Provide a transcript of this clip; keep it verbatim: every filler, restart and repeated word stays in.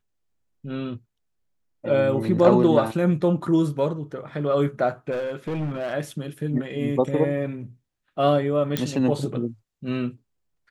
امم آه وفي من اول برضو ما افلام توم كروز برضو بتبقى حلوه قوي، بتاعت آه، فيلم آه، اسم الفيلم ميشن ايه امبوسيبل. كان؟ اه ايوه، ميشن ميشن امبوسيبل. امبوسيبل. امم